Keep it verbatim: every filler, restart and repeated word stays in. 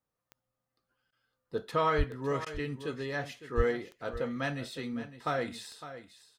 The tide rushed into the estuary at a menacing pace.